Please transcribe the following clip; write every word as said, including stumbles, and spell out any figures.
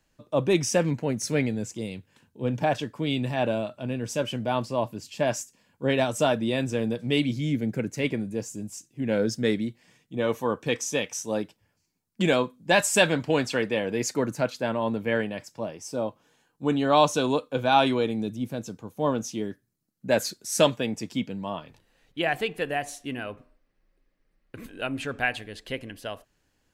a big seven-point swing in this game when Patrick Queen had a an interception bounce off his chest right outside the end zone that maybe he even could have taken the distance. Who knows? Maybe, you know, for a pick six. Like, you know, that's seven points right there. They scored a touchdown on the very next play. So when you're also lo- evaluating the defensive performance here, that's something to keep in mind. Yeah, I think that that's, you know, I'm sure Patrick is kicking himself.